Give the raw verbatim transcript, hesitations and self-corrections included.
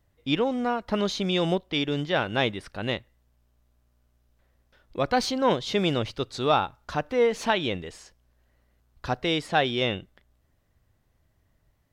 いろんな楽しみを持っているんじゃないですかね。私の趣味の一つは家庭菜園です。家庭菜園。